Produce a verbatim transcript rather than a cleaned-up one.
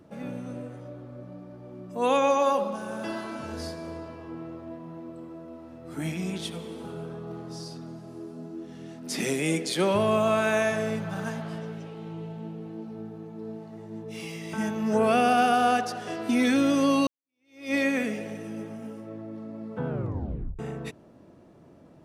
Oh, my soul, rejoice. Take joy, my King, in what you hear.